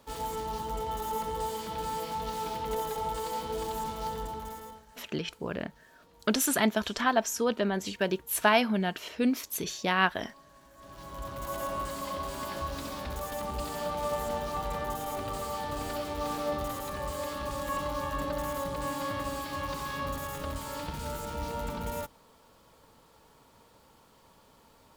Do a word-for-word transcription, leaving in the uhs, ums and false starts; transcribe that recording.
veröffentlicht wurde. Und das ist einfach total absurd, wenn man sich überlegt, zweihundertfünfzig Jahre.